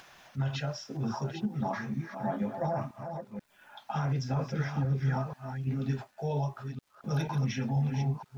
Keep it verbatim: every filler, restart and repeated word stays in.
на час виходить нашої радіопрограми. А від завтрашнього дня люди в колах великому живому